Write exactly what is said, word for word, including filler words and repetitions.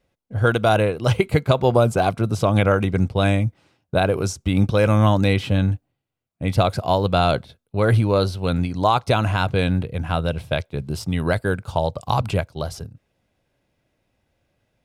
heard about it like a couple months after the song had already been playing, that it was being played on Alt Nation. And he talks all about where he was when the lockdown happened and how that affected this new record called Object Lesson.